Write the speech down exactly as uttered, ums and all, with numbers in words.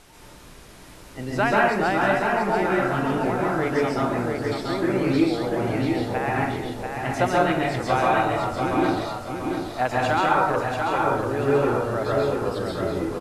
And designing is nice, to create something extremely useful when you use packages, and something that can survive as a child, as a child, really, really, really, really, really.